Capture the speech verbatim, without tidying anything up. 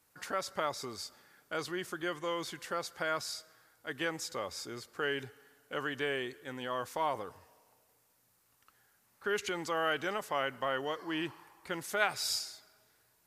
trespasses, as we forgive those who trespass against us, is prayed every day in the Our Father. Christians are identified by what we confess